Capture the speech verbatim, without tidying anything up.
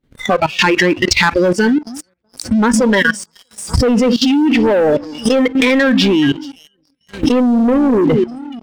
carbohydrate metabolism. Muscle mass plays a huge role in energy, in mood,